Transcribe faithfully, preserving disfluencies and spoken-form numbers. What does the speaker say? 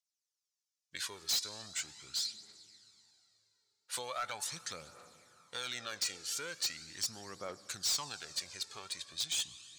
before the stormtroopers. For Adolf Hitler, early nineteen thirty is more about consolidating his party's position.